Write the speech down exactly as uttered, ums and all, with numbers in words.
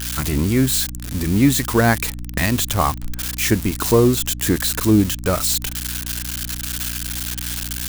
Not in use, the music rack and top should be closed to exclude dust.